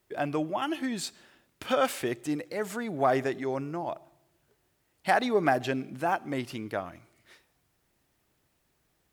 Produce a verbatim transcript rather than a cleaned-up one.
and the one who's perfect in every way that you're not. How do you imagine that meeting going?